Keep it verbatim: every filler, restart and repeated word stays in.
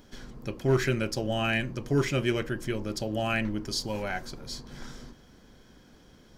the portion that's aligned, the portion of the electric field that's aligned with the slow axis.